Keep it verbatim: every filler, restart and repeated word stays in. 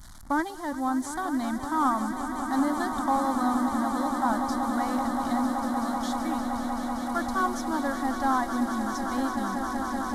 Barney had one son named Tom, and they lived all alone in a little hut away at the end of the village street, for Tom's mother had died when he was a baby.